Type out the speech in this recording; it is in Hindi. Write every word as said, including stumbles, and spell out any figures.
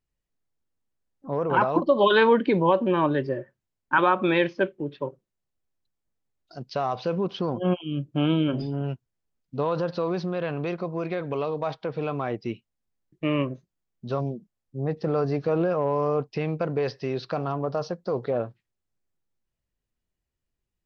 और आपको बताओ। तो बॉलीवुड की बहुत नॉलेज है। अब आप मेरे से पूछो। अच्छा, आपसे पूछूं। हम्म हम्म हम्म, दो हज़ार चौबीस में रणबीर कपूर की एक ब्लॉकबस्टर फिल्म आई थी हम्म। जो मिथोलॉजिकल और थीम पर बेस्ड थी, उसका नाम बता सकते हो क्या?